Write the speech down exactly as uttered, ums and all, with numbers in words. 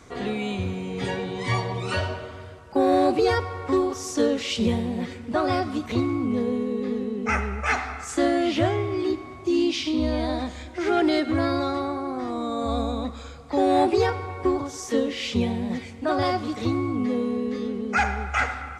Pluie. Combien pour ce chien dans la vitrine, ce joli petit chien jaune et blanc. Combien pour ce chien dans la vitrine,